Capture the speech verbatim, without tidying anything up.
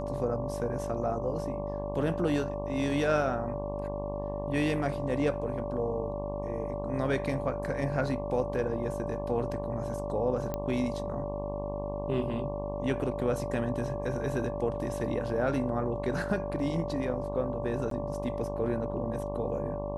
fuéramos seres alados. Y por ejemplo yo, yo ya yo ya imaginaría, por ejemplo, eh, no ve que en, en Harry Potter hay ese deporte con las escobas, el Quidditch, ¿no? Uh-huh. Yo creo que básicamente ese, ese deporte sería real y no algo que da cringe, digamos, cuando ves a los tipos corriendo con una escoba, ¿ya?